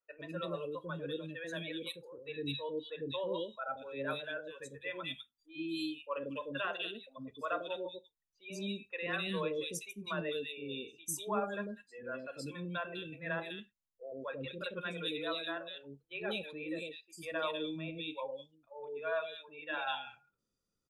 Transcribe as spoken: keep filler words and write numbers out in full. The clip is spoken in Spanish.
realmente los adultos mayores no se ven abiertos del todo, del todo para poder hablar sobre este tema. Y por el contrario, como si fuera poco, siguen creando ese estigma de que si tú hablas de la salud mental en general, o cualquier persona que lo llegue a hablar, llega a acudir a siquiera a un médico o, o llega a acudir a,